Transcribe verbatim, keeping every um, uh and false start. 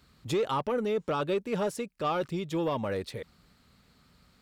જે આપણને પ્રાગૈતિહાસિક કાળથી જોવા મળે છે.